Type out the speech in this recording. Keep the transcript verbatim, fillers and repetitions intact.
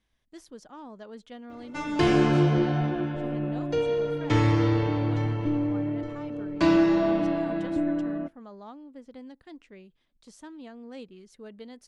This was all that was generally known. She had no physical friends when had been acquired at Highbury, and was now just returned from a long visit in the country to some young ladies who had been at